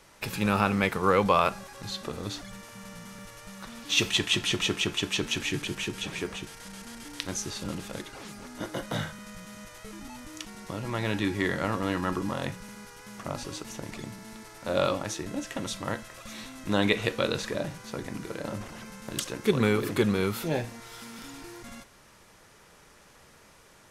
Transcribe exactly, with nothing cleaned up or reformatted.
If you know how to make a robot, I suppose. Ship, ship, ship, ship, ship, ship, ship, ship, ship, ship, ship, ship, ship, ship, ship. That's the sound effect. What am I gonna do here? I don't really remember my process of thinking. Oh, I see. That's kind of smart. And then I get hit by this guy, so I can go down. I just didn't. Good move. Good move. Yeah.